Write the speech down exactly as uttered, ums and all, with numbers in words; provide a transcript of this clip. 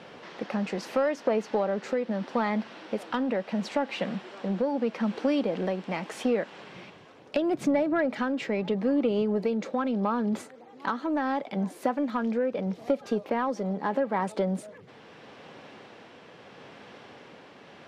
The country's first wastewater treatment plant is under construction and will be completed late next year. In its neighboring country, Djibouti, within twenty months, Ahmed and seven hundred fifty thousand other residents